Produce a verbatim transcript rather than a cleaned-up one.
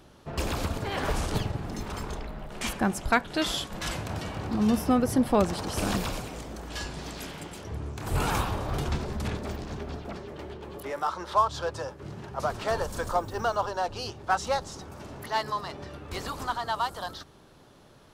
Ist ganz praktisch. Man muss nur ein bisschen vorsichtig sein. Wir machen Fortschritte, aber Kellett bekommt immer noch Energie. Was jetzt? Kleinen Moment. Wir suchen nach einer weiteren... Sch